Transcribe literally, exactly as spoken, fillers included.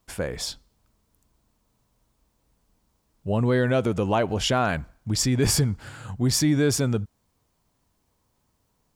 face. One way or another, the light will shine. We see this in we see this in the